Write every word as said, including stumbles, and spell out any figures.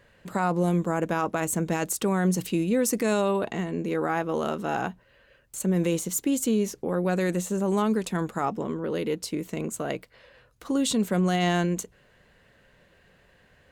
problem brought about by some bad storms a few years ago and the arrival of uh, some invasive species, or whether this is a longer-term problem related to things like pollution from land.